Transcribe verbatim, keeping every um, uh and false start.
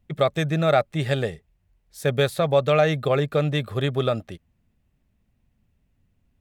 ପ୍ରତିଦିନ ରାତି ହେଲେ, ସେ ବେଶ ବଦଳାଇ ଗଳିକନ୍ଦି ଘୂରି ବୁଲନ୍ତି ।